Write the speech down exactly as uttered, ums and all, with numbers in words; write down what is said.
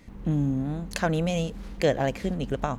อืมคราวนี้ไม่เกิดอะไรขึ้นอีกหรือเปล่า